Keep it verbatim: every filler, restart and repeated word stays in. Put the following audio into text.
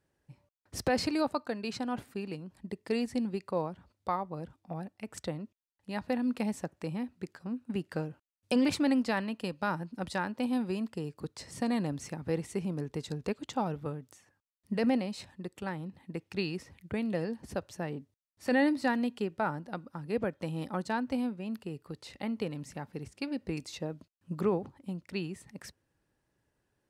Specially of a condition और feeling decrease in विगोर, power और extent, या फिर हम कह सकते हैं बिकम वीकर। इंग्लिश मीनिंग जानने के बाद अब जानते हैं वीन के कुछ सिनोनिम्स या फिर इससे ही मिलते जुलते कुछ और words. Diminish, decline, decrease, dwindle, subside. Synonyms जानने के बाद अब आगे बढ़ते हैं और जानते हैं वीन के कुछ एंटीनिम्स या फिर इसके विपरीत शब्द। Grow, increase,